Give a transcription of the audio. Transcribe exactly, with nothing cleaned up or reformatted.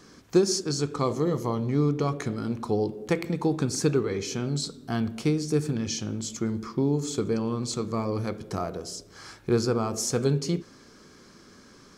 This is the cover of our new document called Technical Considerations and Case Definitions to Improve Surveillance of Viral Hepatitis. It is about seventy